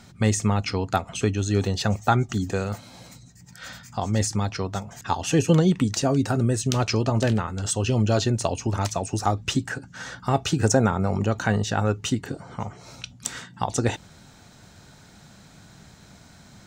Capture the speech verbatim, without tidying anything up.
Mace Module 档，所以就是有点像单笔的。好 ，Mace Module 档，好，所以说呢，一笔交易它的 Mace Module 档在哪呢？首先我们就要先找出它，找出它的 peak， 它 peak 在哪呢？我们就要看一下它的 peak， 好，好，这个